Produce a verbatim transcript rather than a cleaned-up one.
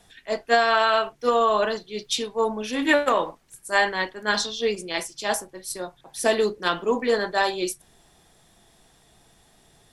это то, ради чего мы живем. Социально это наша жизнь, а сейчас это все абсолютно обрублено, да, есть